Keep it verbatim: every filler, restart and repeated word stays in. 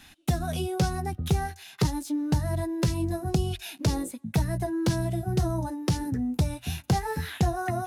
と言わなきゃ始まらないのになぜか黙るのはなんでだろう。